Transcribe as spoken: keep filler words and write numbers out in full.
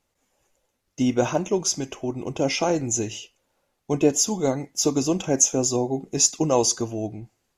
Die Behandlungsmethoden unterscheiden sich, und der Zugang zur Gesundheitsversorgung ist unausgewogen.